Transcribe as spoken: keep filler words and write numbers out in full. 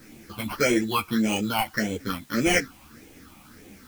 and started working on that kind of thing. And that